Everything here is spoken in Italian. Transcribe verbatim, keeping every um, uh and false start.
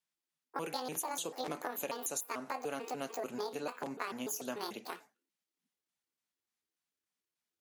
Organizza la sua prima conferenza stampa durante una tournée della Compagnie in Sud America.